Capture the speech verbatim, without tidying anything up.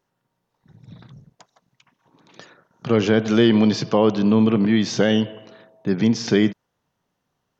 Projeto de Lei Municipal de número mil e cem, de vinte e seis